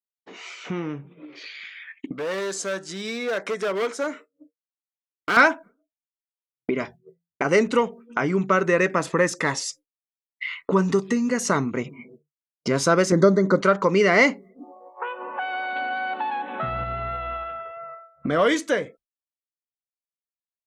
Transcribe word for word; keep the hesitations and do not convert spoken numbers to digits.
¿Ves allí aquella bolsa? ¿Ah? Mira, adentro hay un par de arepas frescas. Cuando tengas hambre, ya sabes en dónde encontrar comida, ¿eh? ¿Me oíste?